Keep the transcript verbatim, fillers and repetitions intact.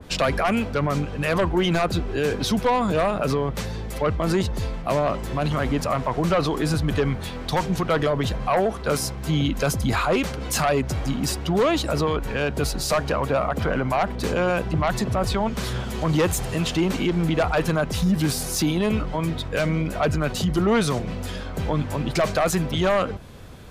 Steigt an, wenn man ein Evergreen hat, äh, super, ja, also freut man sich, aber manchmal geht es einfach runter. So ist es mit dem Trockenfutter, glaube ich, auch, dass die, dass die Hype-Zeit, die ist durch, also äh, das ist, sagt ja auch der aktuelle Markt, äh, die Marktsituation, und jetzt entstehen eben wieder alternative Szenen und ähm, alternative Lösungen, und, und ich glaube, da sind wir